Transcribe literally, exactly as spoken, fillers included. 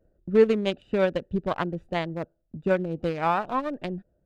really make sure that people understand what journey they are on and